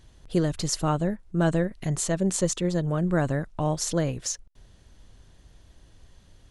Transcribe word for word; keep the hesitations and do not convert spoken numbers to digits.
He left his father, mother, and seven sisters and one brother, all slaves.